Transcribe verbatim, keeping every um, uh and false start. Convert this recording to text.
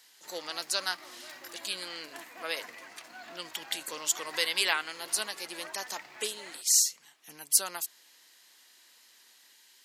Come una zona, per chi non, vabbè, non tutti conoscono bene Milano, è una zona che è diventata bellissima, è una zona